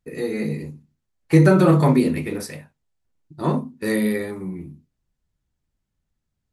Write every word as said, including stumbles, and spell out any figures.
eh, ¿qué tanto nos conviene que lo sea? ¿No? Eh,